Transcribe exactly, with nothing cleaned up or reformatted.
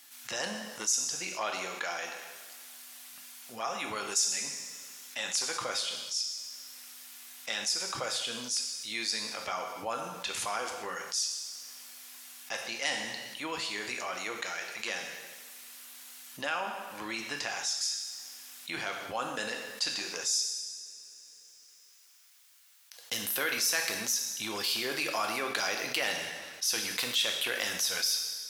Then listen to the audio guide. While you are listening, answer the questions. Answer the questions using about one to five words. At the end, you will hear the audio guide again. Now, read the tasks. You have one minute to do this. In thirty seconds, you will hear the audio guide again, so you can check your answers.